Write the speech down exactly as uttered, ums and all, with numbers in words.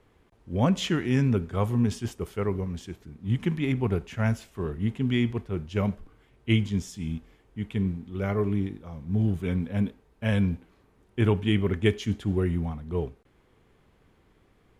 Once you're in the government system, the federal government system, you can be able to transfer. You can be able to jump agency. You can laterally uh, move, and and and it'll be able to get you to where you want to go.